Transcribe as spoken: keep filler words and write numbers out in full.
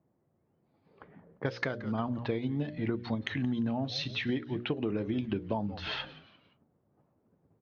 Cascade Mountain est le point culminant situé autour de la ville de Banff.